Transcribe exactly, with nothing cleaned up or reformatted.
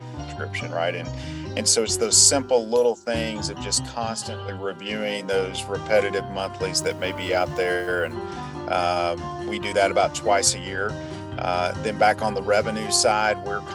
description, right? And and so it's those simple little things of just constantly reviewing those repetitive monthlies that may be out there, and um, we do that about twice a year. Uh, then back on the revenue side, we're